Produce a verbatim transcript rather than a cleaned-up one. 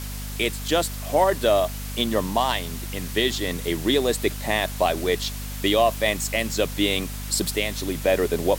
It's just hard to, in your mind, envision a realistic path by which the offense ends up being substantially better than what